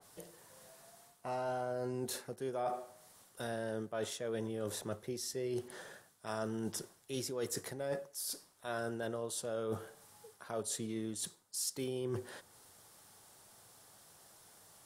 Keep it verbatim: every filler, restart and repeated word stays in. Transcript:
And I'll do that um, by showing you obviously my P C and easy way to connect, and then also how to use Steam.